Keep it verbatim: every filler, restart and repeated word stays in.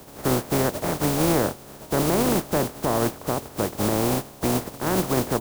through here every year. They're mainly fed forage crops like maize, beef and winter